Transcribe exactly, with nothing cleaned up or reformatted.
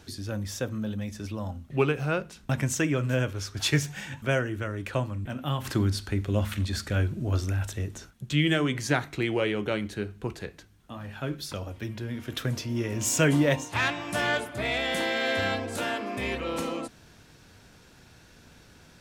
This is only seven millimetres long. Will it hurt? I can see you're nervous, which is very, very common. And afterwards, people often just go, was that it? Do you know exactly where you're going to put it? I hope so. I've been doing it for twenty years, so yes. And there's pins and needles.